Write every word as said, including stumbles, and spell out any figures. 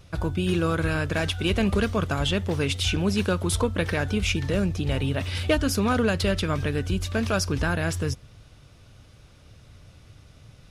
Copiilor, dragi prieteni, cu reportaje, povești și muzică cu scop recreativ și de întinerire. Iată sumarul a ceea ce v-am pregătit pentru ascultare astăzi.